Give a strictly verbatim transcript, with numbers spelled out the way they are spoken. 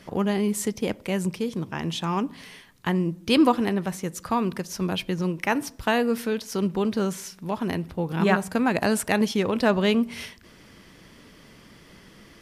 oder in die City-App Gelsenkirchen reinschauen. An dem Wochenende, was jetzt kommt, gibt es zum Beispiel so ein ganz prall gefülltes und buntes Wochenendprogramm. Ja. Das können wir alles gar nicht hier unterbringen.